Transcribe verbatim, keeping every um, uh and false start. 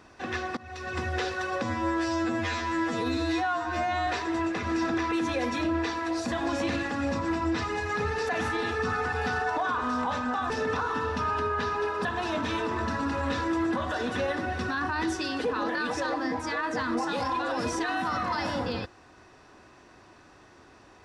右边，闭起眼睛，深呼吸，再吸，哇，好棒！张开眼睛，头转一圈。麻烦请跑道上的家长稍微帮我向后退一点。